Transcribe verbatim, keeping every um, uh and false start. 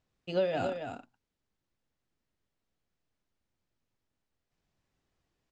一个人。